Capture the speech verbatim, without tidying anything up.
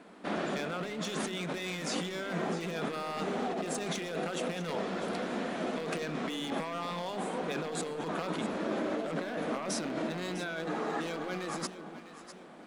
Another interesting thing is here we have uh, it's actually a touch panel. It can be power on off and also overclocking. Okay, awesome. And then uh, you know when is this?